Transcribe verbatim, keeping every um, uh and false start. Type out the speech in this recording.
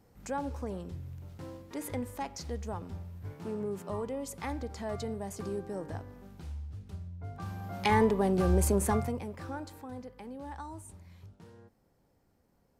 Drum clean. Disinfect the drum. Remove odors and detergent residue buildup. And when you're missing something and can't find it anywhere else,